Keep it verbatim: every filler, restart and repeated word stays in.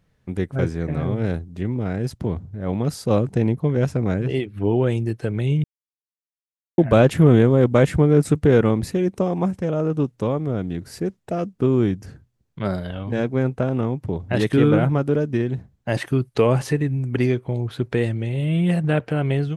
Não tem o que Mas, fazer, não. cara, É demais, pô. É uma só, não tem nem conversa mais. levou ainda também. O Cara, Batman mesmo, aí o Batman ganha do Super-Homem. Se ele toma uma martelada do Thor, meu amigo, você tá doido. mano, Não ia eu aguentar, não, pô. acho Ia que quebrar a o, armadura dele. acho que o Thor, se ele briga com o Superman, ia dar pelo menos